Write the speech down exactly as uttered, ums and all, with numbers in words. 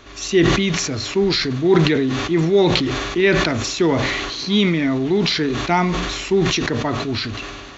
Все пицца, суши, бургеры и волки – это все химия, лучше там супчика покушать.